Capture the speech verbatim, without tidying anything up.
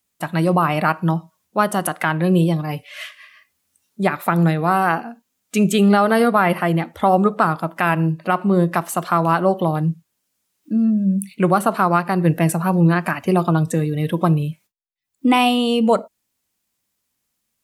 จากนโยบายรัฐเนาะว่าจะจัดการเรื่องนี้อย่างไรอยากฟังหน่อยว่าจริงๆแล้วนโยบายไทยเนี่ยพร้อมหรือเปล่ากับการรับมือกับสภาวะโลกร้อนอืมหรือว่าสภาวะการเปลี่ยนแปลงสภาพภูมิอากาศที่เรากำลังเจออยู่ในทุกวันนี้ในบท